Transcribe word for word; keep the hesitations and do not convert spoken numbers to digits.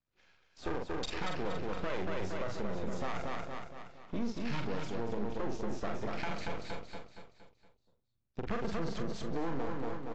sort of tablet of prey with specimens inside. These tablets were then placed inside the capsule. The purpose was to explore more